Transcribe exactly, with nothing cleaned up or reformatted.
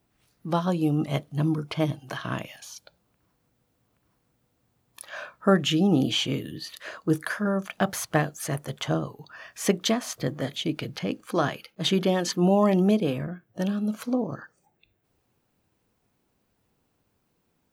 volume at number ten, the highest. Her genie shoes, with curved upspouts at the toe, suggested that she could take flight as she danced more in midair than on the floor.